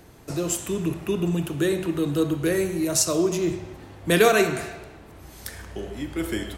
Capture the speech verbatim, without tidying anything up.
Deus, tudo, tudo muito bem, tudo andando bem e a saúde melhor ainda. Bom, e prefeito,